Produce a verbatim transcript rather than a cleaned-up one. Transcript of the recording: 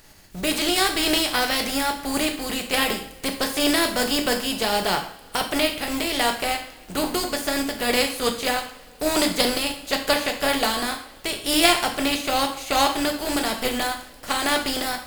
बिजलियां भी नहीं आवे दियां पूरी पूरी ध्याड़ी ते पसीना बगी बगी जादा। अपने ठंडे इलाके डुडू बसंतगढ़े सोचा हून जन्ने चक्कर शक्कर लाना ते इयै अपने शौक शौक न घूमना फिरना खाना पीना